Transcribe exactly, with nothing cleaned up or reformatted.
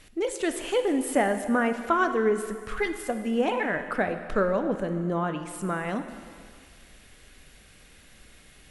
"Mistress Hibbins says my father is the Prince of the Air," cried Pearl with a naughty smile.